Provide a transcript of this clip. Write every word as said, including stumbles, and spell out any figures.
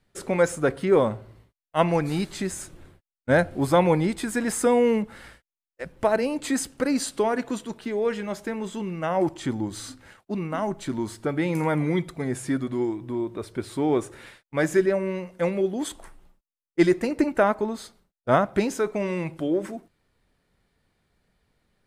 como essa daqui, ó, amonites, né? Os amonites, eles são é, parentes pré-históricos do que hoje nós temos o Nautilus. O Nautilus também não é muito conhecido do, do, das pessoas, mas ele é um, é um molusco. Ele tem tentáculos, tá? Pensa com um polvo.